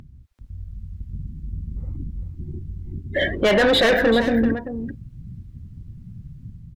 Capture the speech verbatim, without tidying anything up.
يعني ده مش عيب في المكنة.